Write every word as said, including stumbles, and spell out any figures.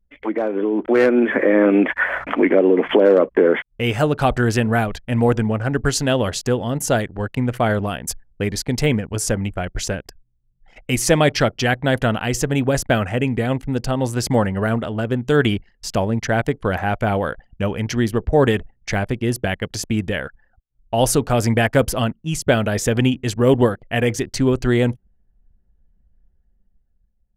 We got a little wind, and we got a little flare up there. A helicopter is en route, and more than one hundred personnel are still on site working the fire lines. Latest containment was seventy-five percent. A semi-truck jackknifed on I seventy westbound heading down from the tunnels this morning around eleven thirty, stalling traffic for a half hour. No injuries reported. Traffic is back up to speed there. Also causing backups on eastbound I seventy is roadwork at exit two oh three and